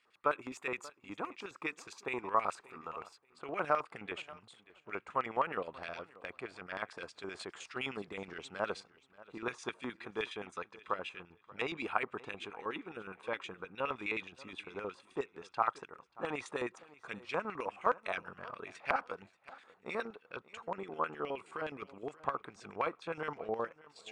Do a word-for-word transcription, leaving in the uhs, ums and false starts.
But he states, you don't just get sustained R O S C from those. So what health conditions would a twenty-one-year-old have that gives him access to this extremely dangerous medicine? He lists a few conditions like depression, maybe hypertension, or even an infection, but none of the agents used for those fit this toxidrome. Then he states, congenital heart abnormalities happen, and a twenty-one-year-old friend with Wolff-Parkinson-White syndrome or